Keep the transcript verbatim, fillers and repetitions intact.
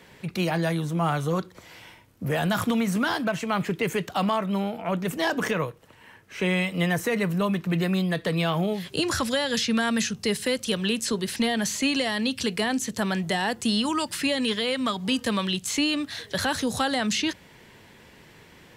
איתי על היוזמה הזאת, ואנחנו מזמן ברשימה המשותפת אמרנו, עוד לפני הבחירות, שננסה לבלום את בנימין נתניהו. אם חברי הרשימה המשותפת ימליצו בפני הנשיא להעניק לגנץ את המנדט, יהיו לו כפי הנראה מרבית הממליצים, וכך יוכל להמשיך